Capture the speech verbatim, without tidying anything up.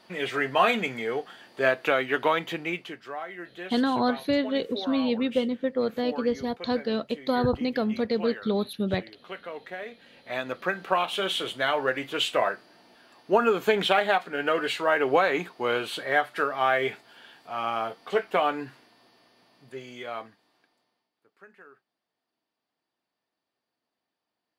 is reminding you that uh, you're going to need to dry your discs है ना। और फिर उसमें ये भी बेनिफिट होता है कि जैसे आप थक गए हो, एक तो आप अपने कंफर्टेबल क्लोथ्स में बैठ के click OK and the print process is now ready to start. One of the things I happened to notice right away was after I uh, clicked on the um, the printer